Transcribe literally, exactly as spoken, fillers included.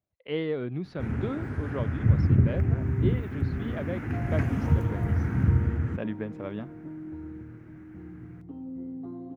Et heu, nous sommes deux aujourd'hui, moi c'est Ben et je suis avec Fabrice. Salut Fabrice. Salut Ben, ça va bien?